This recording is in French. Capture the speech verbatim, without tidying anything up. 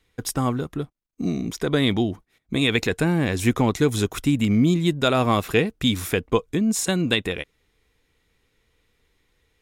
la petite enveloppe, là. Hum, c'était bien beau. Mais avec le temps, ce vieux compte-là vous a coûté des milliers de dollars en frais, puis vous ne faites pas une scène d'intérêt.